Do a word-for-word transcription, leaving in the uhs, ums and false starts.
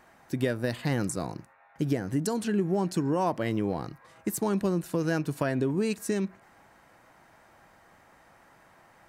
to get their hands on. Again, they don't really want to rob anyone. It's more important for them to find the victim